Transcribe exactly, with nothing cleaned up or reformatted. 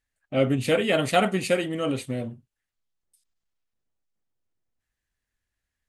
آه، بن شرقي، انا مش عارف بن شرقي يمين ولا شمال.